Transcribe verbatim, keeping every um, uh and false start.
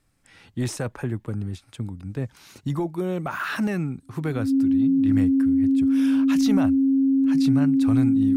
일사팔육 번님의 신청곡인데 이 곡을 많은 후배 가수들이 리메이크 했죠. 하지만 하지만 저는 이